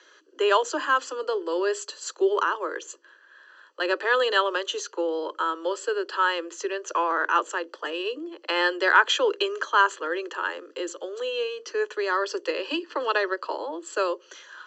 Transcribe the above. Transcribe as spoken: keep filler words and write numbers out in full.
They also have some of the lowest school hours. Like apparently in elementary school, um, most of the time students are outside playing, and their actual in-class learning time is only two to three hours a day, from what I recall. So